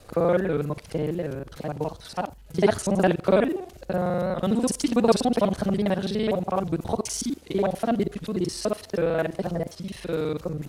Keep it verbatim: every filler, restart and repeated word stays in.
alcool, mocktail, prêt à boire, tout ça. Bière sans alcool. Euh, un nouveau style de boisson qui est en train d'émerger, on parle de proxy, et enfin des, plutôt des softs euh, alternatifs euh, comme